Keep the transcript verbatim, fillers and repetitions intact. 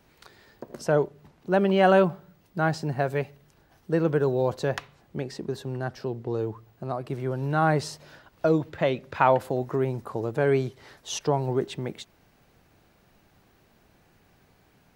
So lemon yellow, nice and heavy, a little bit of water, mix it with some natural blue, and that'll give you a nice, opaque, powerful green colour, very strong, rich mixture.